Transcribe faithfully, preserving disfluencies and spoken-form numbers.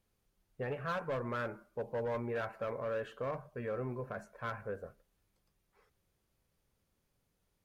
یعنی هر بار من با بابام میرفتم آرایشگاه به یارو میگفت از ته بزن.